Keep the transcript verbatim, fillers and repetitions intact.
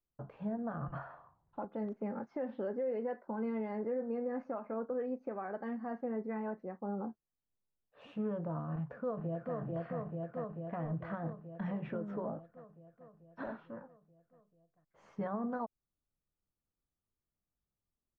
天呐，好震惊啊！确实，就是有一些同龄人，就是明明小时候都是一起玩儿的，但是他现在居然要结婚了，是的，哎，特别特别特别特别感叹，哎，说错了。确实。行，那